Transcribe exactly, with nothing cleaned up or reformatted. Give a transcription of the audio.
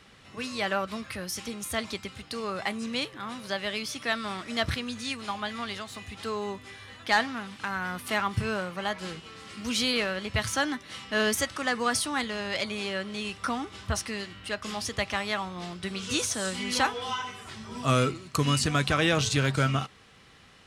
Oui, alors donc euh, c'était une salle qui était plutôt euh, animée. Hein. Vous avez réussi quand même en une après-midi où normalement les gens sont plutôt calmes à faire un peu, euh, voilà, de bouger euh, les personnes. Euh, cette collaboration, elle, elle est née quand? Parce que tu as commencé ta carrière en deux mille dix, euh, Vincha. Euh, commencer ma carrière, je dirais quand même